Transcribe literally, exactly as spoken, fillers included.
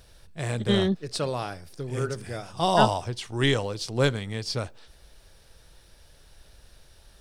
And mm-hmm. uh, it's alive, the Word of God. Oh, it's real. It's living. It's a.